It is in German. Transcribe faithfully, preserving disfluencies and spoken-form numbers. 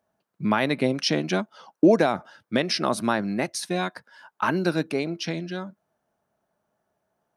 meine Gamechanger oder Menschen aus meinem Netzwerk, andere Gamechanger?